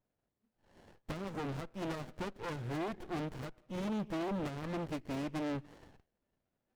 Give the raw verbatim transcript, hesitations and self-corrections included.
Darum hat ihn auch Gott erhöht und hat ihm den Namen gegeben,